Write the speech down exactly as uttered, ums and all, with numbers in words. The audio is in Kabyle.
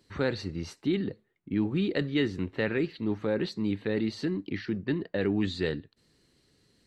Ufares di stil, yugi ad yazen tarrayt n ufares n yifarisen icudden ar wuzzal.